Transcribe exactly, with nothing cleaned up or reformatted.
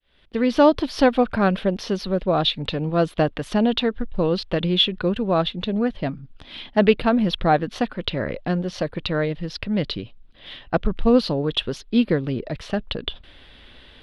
The result of several conferences with Washington was that the senator proposed that he should go to Washington with him and become his private secretary and the secretary of his committee, a proposal which was eagerly accepted.